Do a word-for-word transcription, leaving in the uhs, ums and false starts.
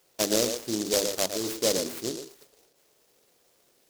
Hemen fincan kahve isterim için.